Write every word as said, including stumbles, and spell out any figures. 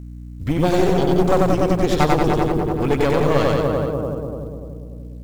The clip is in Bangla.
বিবাহের অন্ধকার দিগন্তে স্বাগত বলে কেমন হয়?